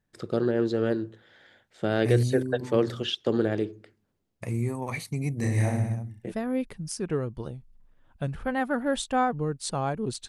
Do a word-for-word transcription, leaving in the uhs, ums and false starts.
افتكرنا أيام زمان، فجت سيرتك فقلت ايوه. أخش أطمن عليك. ايوه وحشني جدا يا عم. very considerably, and whenever her starboard side was